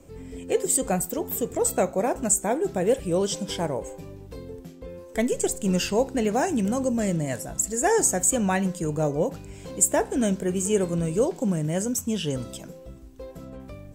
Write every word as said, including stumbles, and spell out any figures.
Эту всю конструкцию просто аккуратно ставлю поверх елочных шаров. В кондитерский мешок наливаю немного майонеза, срезаю совсем маленький уголок и ставлю на импровизированную елку майонезом снежинки.